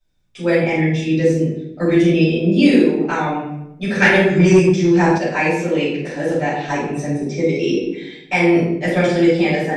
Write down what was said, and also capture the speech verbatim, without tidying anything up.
when energy doesn't originate in you, um, you kind of really do have to isolate because of that heightened sensitivity, and especially with Candace,